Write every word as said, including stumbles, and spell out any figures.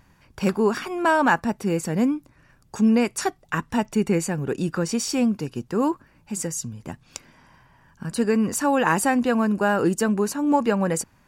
대구 한마음 아파트에서는 국내 첫 아파트 대상으로 이것이 시행되기도 했었습니다. 최근 서울 아산병원과 의정부 성모병원에서